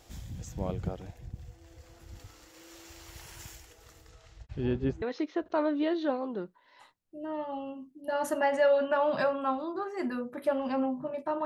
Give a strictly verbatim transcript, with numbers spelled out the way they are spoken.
इस्तेमाल कर रहे हैं। E disse... Eu achei que você tava viajando. Não, nossa, mas eu não, eu não duvido, porque eu não, eu não comi pamonha.